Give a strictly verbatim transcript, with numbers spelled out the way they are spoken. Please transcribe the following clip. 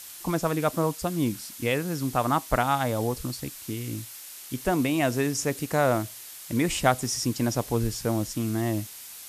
começava a ligar para outros amigos. E aí, às vezes, um tava na praia, o outro não sei o quê. E também, às vezes, você fica... É meio chato você se sentir nessa posição, assim, né?